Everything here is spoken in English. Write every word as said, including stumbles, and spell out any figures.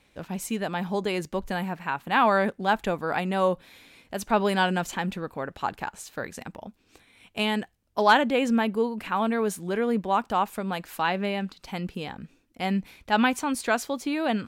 If I see that my whole day is booked and I have half an hour left over, I know that's probably not enough time to record a podcast, for example. And a lot of days my Google Calendar was literally blocked off from like five a.m. to ten p.m. And that might sound stressful to you, and